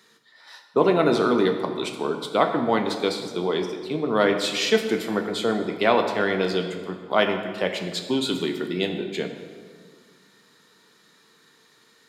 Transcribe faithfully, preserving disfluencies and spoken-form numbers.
Building on his earlier published works, Doctor Boyne discusses the ways that human rights shifted from a concern with egalitarianism to providing protection exclusively for the indigent.